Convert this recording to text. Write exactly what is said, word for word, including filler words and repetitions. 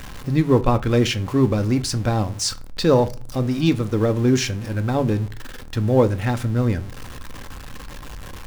The Negro population grew by leaps and bounds, till, on the eve of the Revolution, it amounted to more than half a million.